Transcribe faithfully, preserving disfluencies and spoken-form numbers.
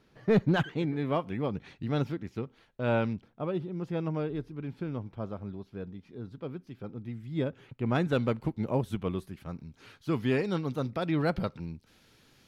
Nein, überhaupt nicht, überhaupt nicht. Ich meine das wirklich so. Ähm, aber ich muss ja nochmal jetzt über den Film noch ein paar Sachen loswerden, die ich äh, super witzig fand und die wir gemeinsam beim Gucken auch super lustig fanden. So, wir erinnern uns an Buddy Rapperton.